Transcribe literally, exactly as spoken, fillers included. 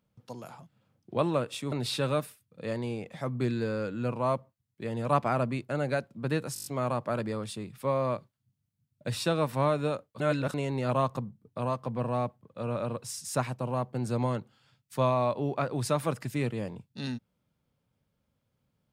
تطلعها؟ والله شوف الشغف يعني حبي للراب، يعني راب عربي. أنا قاعد بديت أسمع راب عربي أول شيء، فالشغف هذا خلاني إني أراقب أراقب الراب، ساحة الراب من زمان، ف وسافرت كثير يعني. م.